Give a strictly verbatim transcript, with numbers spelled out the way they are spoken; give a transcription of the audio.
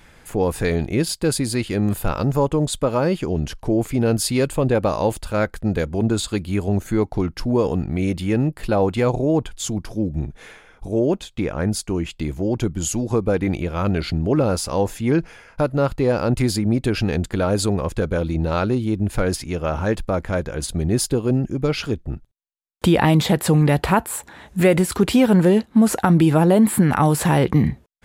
Vorfällen ist, dass sie sich im Verantwortungsbereich und kofinanziert von der Beauftragten der Bundesregierung für Kultur und Medien, Claudia Roth, zutrugen. Roth, die einst durch devote Besuche bei den iranischen Mullahs auffiel, hat nach der antisemitischen Entgleisung auf der Berlinale jedenfalls ihre Haltbarkeit als Ministerin überschritten. Die Einschätzung der Taz: Wer diskutieren will, muss Ambivalenzen aushalten.